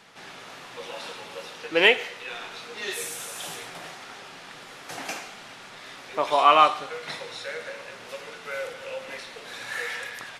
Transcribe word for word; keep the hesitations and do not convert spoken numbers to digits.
Ben ik? Yes. Ik ga gewoon aanlaten.